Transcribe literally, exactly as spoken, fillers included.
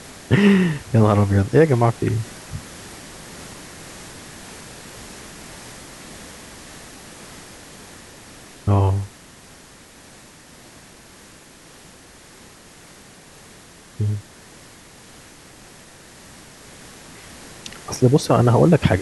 يا نهار ابيض، ايه يا جماعه في ايه؟ اه. مم. اصل بص انا هقول لك حاجه.